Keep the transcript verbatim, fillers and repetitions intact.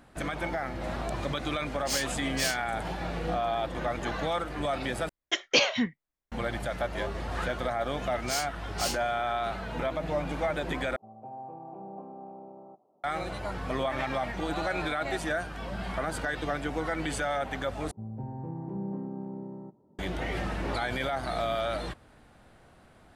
Macam-macam Kang. Kebetulan profesinya uh, tukang cukur luar biasa. Boleh dicatat ya. Saya terharu karena ada berapa tukang cukur, ada tiga ratus. Meluangkan waktu itu kan gratis ya. Karena sekali tukang cukur kan bisa tiga puluh. Gitu. Nah inilah uh,